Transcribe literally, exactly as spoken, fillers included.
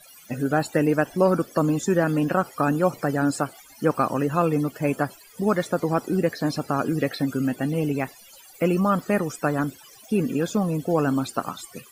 Ne hyvästelivät lohduttomin sydämin rakkaan johtajansa, joka oli hallinnut heitä vuodesta tuhatyhdeksänsataayhdeksänkymmentäneljä, eli maan perustajan Kim Il-sungin kuolemasta asti.